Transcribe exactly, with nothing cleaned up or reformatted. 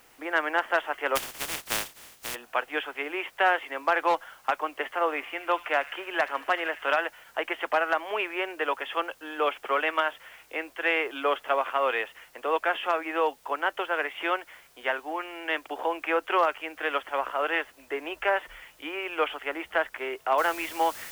Bien, amenazas hacia los socialistas. El Partido Socialista, sin embargo, ha contestado diciendo que aquí la campaña electoral hay que separarla muy bien de lo que son los problemas entre los trabajadores. En todo caso, ha habido conatos de agresión y algún empujón que otro aquí entre los trabajadores de Nicas y los socialistas, que ahora mismo